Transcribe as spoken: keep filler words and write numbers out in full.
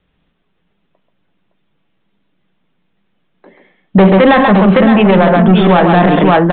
Bestelako zuzenbide bat duzu aldarri.